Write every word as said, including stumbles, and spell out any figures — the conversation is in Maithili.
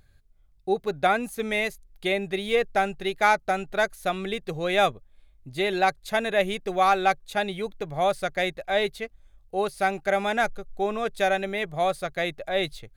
उपदंशमे केन्द्रीय तन्त्रिका तन्त्रक सम्मिलित होयब, जे लक्षणरहित वा लक्षणयुक्त भऽ सकैत अछि ओ सङ्क्रमणक कोनो चरणमे भऽ सकैत अछि।